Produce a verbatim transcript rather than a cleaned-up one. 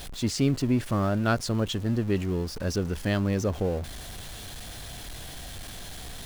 She seemed to be fond not so much of individuals as of the family as a whole.